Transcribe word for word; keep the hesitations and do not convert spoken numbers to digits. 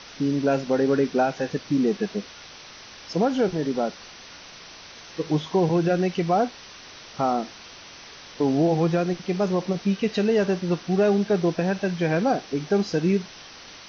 तीन ग्लास बड़े बड़े ग्लास ऐसे पी लेते थे, समझ रहे हो मेरी बात। तो उसको हो जाने के बाद, हाँ तो वो हो जाने के बाद वो अपना पी के चले जाते थे, तो पूरा उनका दोपहर तक जो है ना एकदम शरीर